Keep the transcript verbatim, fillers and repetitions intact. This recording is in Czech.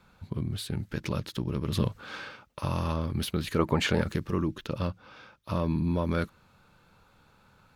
myslím pět let, to bude brzo. A my jsme teďka dokončili nějaký produkt a, a máme